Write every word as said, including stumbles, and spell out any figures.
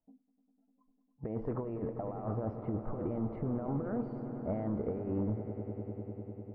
Basically, it allows us to put in two numbers and a